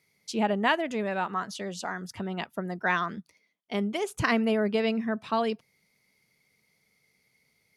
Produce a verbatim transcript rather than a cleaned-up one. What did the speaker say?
She had another dream about monstrous arms coming up from the ground. And this time they were giving her Polly